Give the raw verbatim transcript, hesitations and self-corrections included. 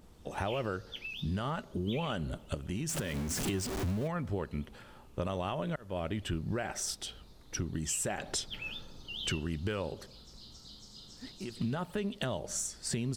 However, not one of these things is more important than allowing our body to rest, to reset, to rebuild. If nothing else seems